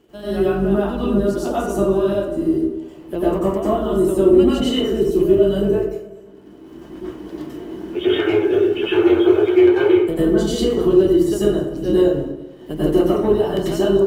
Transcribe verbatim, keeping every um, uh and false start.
يعني عبد أسعد صلوات القطان الثوري ما شيخ الصوفي أنا عندك؟ الشيخ الذي في السنة الآن أنت تقول يا حسن